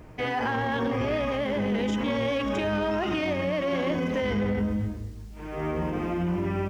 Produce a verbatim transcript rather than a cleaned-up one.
عقلش یک جا گرفته.